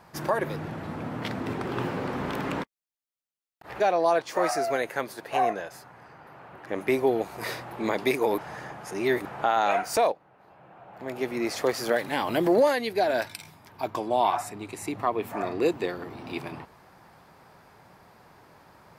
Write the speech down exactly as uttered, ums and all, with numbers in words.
It's part of it. Got a lot of choices when it comes to painting this. And Beagle, my Beagle, is the ear. Um, so, I'm going to give you these choices right now. Number one, you've got a, a gloss, and you can see probably from the lid there even.